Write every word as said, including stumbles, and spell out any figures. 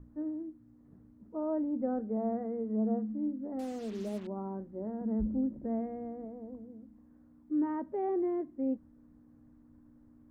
Folie d'orgueil, je refusais les voir, je repoussais ma peine, c'est